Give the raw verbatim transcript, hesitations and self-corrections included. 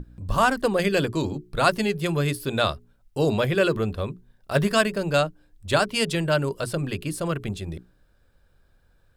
భారత మహిళలకు ప్రాతినిధ్యం వహిస్తున్న ఓ మహిళల బృందం అధికారికంగా జాతీయ జెండాను అసెంబ్లీకి సమర్పించింది.